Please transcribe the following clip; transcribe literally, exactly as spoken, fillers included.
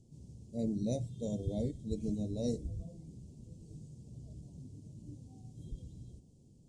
and left or right within a line.